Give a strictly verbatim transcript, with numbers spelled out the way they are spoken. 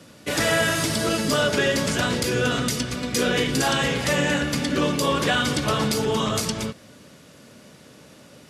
Em ước mơ bên giảng đường, gửi lại em luôn ngô đắng vào mùa.